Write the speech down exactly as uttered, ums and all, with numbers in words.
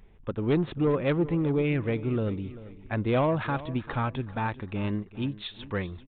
but the winds blow everything away regularly, and they all have to be carted back again each spring.